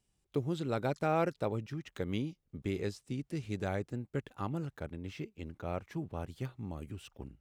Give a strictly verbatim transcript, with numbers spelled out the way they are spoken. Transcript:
تہنٛز لگاتار توجہٕچ کمی، بے عزتی تہٕ ہدایتن پیٹھ عمل کرنہٕ نش انکار چھ واریاہ مایوس کن۔